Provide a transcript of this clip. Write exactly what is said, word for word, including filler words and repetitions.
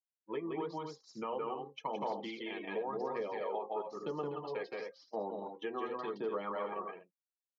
Linguists Noam Chomsky and Morris Hill offer similar texts on generative grammar and